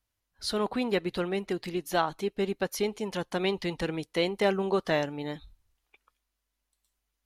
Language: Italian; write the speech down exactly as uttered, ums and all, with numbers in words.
Sono quindi abitualmente utilizzati per i pazienti in trattamento intermittente a lungo termine.